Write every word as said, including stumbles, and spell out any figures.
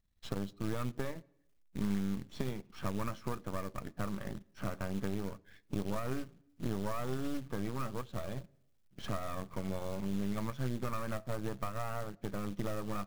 soy estudiante, mmm, sí, o sea, buena suerte para localizarme, ¿eh? O sea, también te digo, igual, igual te digo una cosa, ¿eh? O sea, como vengamos aquí con amenazas de pagar, que te han alquilado alguna